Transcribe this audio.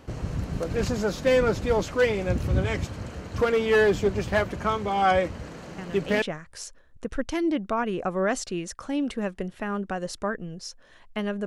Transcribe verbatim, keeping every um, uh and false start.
But this is a stainless steel screen, and for the next twenty years you'll just have to come by. Ajax, the pretended body of Orestes claimed to have been found by the Spartans, and of the